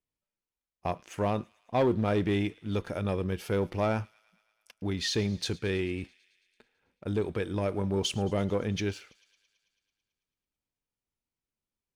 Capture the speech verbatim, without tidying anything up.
up front. I would maybe look at another midfield player. We seem to be a little bit like when Will Smallbone got injured.